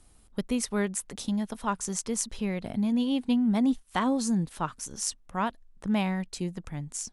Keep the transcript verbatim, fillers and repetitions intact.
With these words, the king of the foxes disappeared, and in the evening many thousand foxes brought the mare to the prince.